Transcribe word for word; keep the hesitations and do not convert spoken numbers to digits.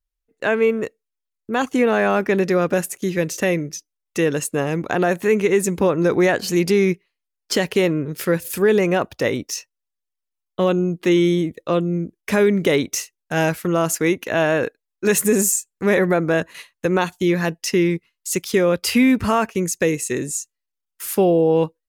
I mean, Matthew and I are going to do our best to keep you entertained, dear listener. And I think it is important that we actually do check in for a thrilling update on the on Conegate uh, from last week. Uh, listeners may remember that Matthew had to secure two parking spaces for